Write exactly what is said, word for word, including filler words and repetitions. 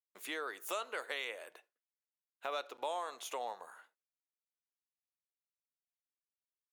Fury, Thunderhead. How about the Barnstormer?